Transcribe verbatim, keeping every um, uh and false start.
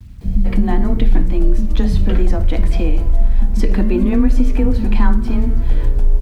I can learn all different things just for these objects here. So it could be numeracy skills for counting,